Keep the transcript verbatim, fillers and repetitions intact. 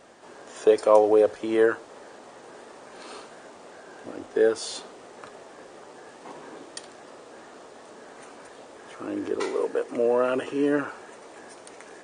thick all the way up here, like this. Try and get a little bit more out of here.